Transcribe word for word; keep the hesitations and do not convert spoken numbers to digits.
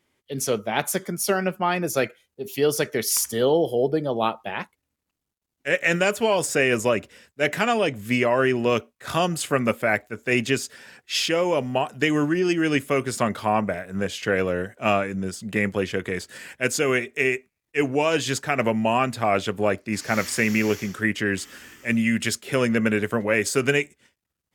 And so that's a concern of mine, is like, it feels like they're still holding a lot back. And that's what I'll say is like that kind of like V R-y look comes from the fact that they just show a mo- they were really, really focused on combat in this trailer, uh, in this gameplay showcase. And so it, it, it was just kind of a montage of like these kind of samey looking creatures and you just killing them in a different way. So then it,